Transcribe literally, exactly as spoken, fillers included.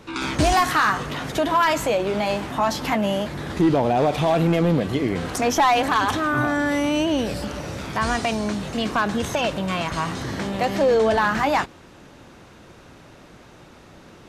นี่แหละค่ะชุดท่อไอเสียอยู่ใน Porsche คันนี้พี่บอกแล้วว่าท่อที่นี่ไม่เหมือนที่อื่นไม่ใช่ค่ะใช่แล้วมันเป็นมีความพิเศษยังไงอะคะก็คือเวลาถ้าอยาก